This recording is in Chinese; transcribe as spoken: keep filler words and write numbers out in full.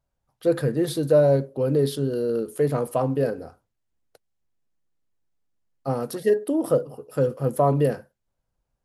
这肯定是在国内是非常方便的啊，这些都很很很方便。